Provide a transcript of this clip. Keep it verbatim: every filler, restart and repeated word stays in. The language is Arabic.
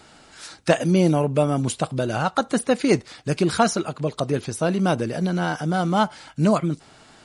تأمين ربما مستقبلها قد تستفيد، لكن الخاسر الأكبر القضية الفيصلية. لماذا؟ لأننا أمام نوع من